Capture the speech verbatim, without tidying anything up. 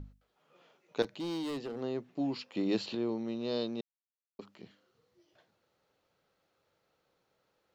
Какие ядерные пушки, если у меня нет винтовки?